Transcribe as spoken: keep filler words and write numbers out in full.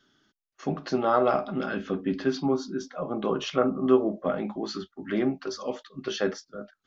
Funktionaler Analphabetismus ist auch in Deutschland und Europa ein großes Problem, das oft unterschätzt wird.